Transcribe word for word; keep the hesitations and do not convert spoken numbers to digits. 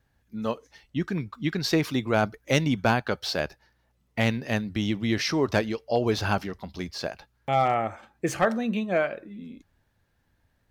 No, you can you can safely grab any backup set and and be reassured that you'll always have your complete set. Uh, is hard linking a